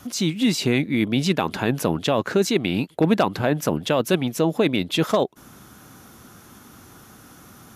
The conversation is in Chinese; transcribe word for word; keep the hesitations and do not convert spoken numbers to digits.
继日前与民进党团总召柯建铭、国民党团总召曾明宗会面之后，